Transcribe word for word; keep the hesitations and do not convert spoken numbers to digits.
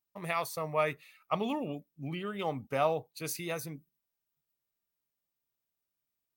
somehow, some way. I'm a little leery on Bell. Just he hasn't